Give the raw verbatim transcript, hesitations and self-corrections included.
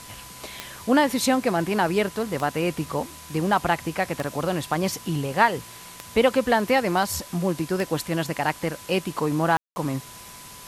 Una decisión que mantiene abierto el debate ético de una práctica que, te recuerdo, en España es ilegal, pero que plantea además multitud de cuestiones de carácter ético y moral,